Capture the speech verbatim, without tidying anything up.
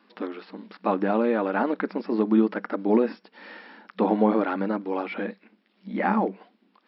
takže som spal ďalej, ale ráno, keď som sa zobudil, tak tá bolesť toho môjho ramena bola, že jau.